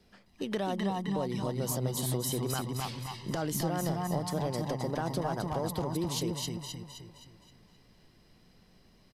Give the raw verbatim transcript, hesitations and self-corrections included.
i gradnju boljih odnosa među susjedima. Da li su rane otvorene tokom ratova na prostoru bivših